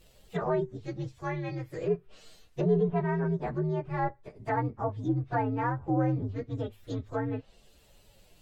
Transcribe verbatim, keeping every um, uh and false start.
für euch, ich würde mich freuen, wenn es so ist. Wenn ihr den Kanal noch nicht abonniert habt, dann auf jeden Fall nachholen. Ich würde mich extrem freuen, wenn